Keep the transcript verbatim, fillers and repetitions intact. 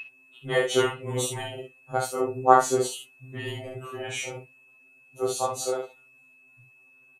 Nature moves me as the wisest being in creation, the sunset.